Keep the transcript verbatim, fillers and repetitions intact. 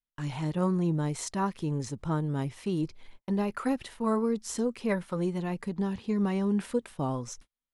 I had only my stockings upon my feet, and I crept forward so carefully that I could not hear my own footfalls.